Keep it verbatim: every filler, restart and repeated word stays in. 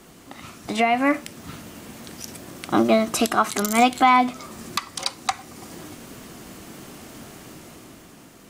the driver. I'm going to take off the medic bag.